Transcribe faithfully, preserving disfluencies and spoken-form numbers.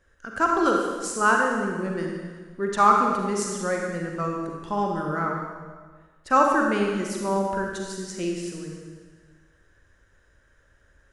A couple of slatternly women were talking to Missus Reitman about the Palmer row. Telford made his small purchases hastily.